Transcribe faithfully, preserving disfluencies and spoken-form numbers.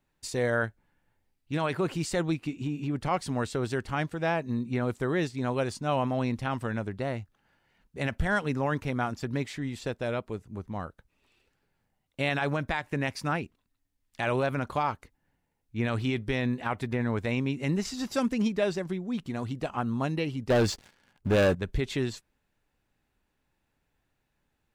Sarah, you know, like, look, he said we could, he, he would talk some more. So is there time for that? And, you know, if there is, you know, let us know. I'm only in town for another day. And apparently Lauren came out and said, make sure you set that up with, with Mark. And I went back the next night at eleven o'clock. You know, he had been out to dinner with Amy. And this is something he does every week. You know, he on Monday, he does the the pitches